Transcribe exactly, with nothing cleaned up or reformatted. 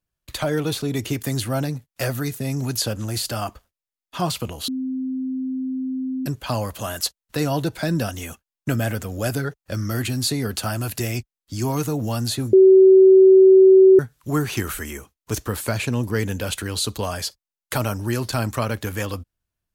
tirelessly to keep things running, everything would suddenly stop. Hospitals and power plants, they all depend on you. No matter the weather, emergency, or time of day, you're the ones who... We're here for you with professional-grade industrial supplies. Count on real-time product availability.